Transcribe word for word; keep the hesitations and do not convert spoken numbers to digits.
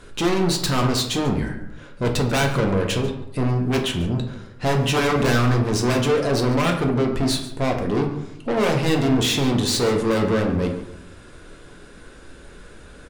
James Thomas Junior, a tobacco merchant in Richmond, had Joe down in his ledger as a marketable piece of property or a handy machine to save labor and make